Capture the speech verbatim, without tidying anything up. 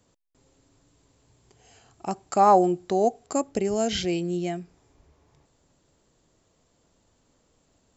аккаунт okko приложение